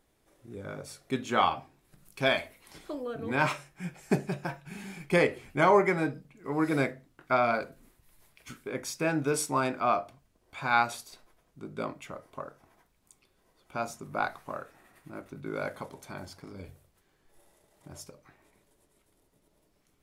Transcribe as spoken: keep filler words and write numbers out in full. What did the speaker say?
Yes, good job. Okay. A little. Now, okay. Now we're gonna we're gonna uh, extend this line up past the dump truck part, past the back part. I have to do that a couple times because I messed up.